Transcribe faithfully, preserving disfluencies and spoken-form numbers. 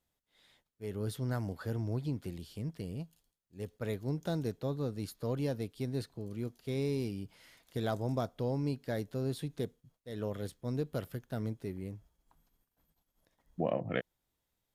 pero es una mujer muy inteligente, ¿eh? Le preguntan de todo, de historia, de quién descubrió qué, y que la bomba atómica y todo eso, y te, te lo responde perfectamente bien. Wow,